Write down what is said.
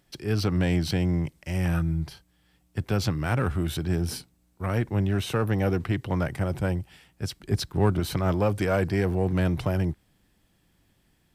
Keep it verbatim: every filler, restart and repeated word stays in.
is amazing, and it doesn't matter whose it is, right? When you're serving other people and that kind of thing, it's it's gorgeous, and I love the idea of Old Man Planning.